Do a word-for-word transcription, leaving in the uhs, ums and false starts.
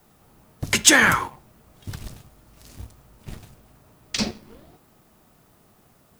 Ka-chow!